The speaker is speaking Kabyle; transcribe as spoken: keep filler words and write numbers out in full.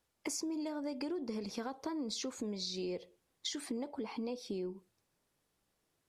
Asmi lliɣ d agrud helkeɣ aṭṭan n cuf mejjir, cuffen akk leḥnak-iw.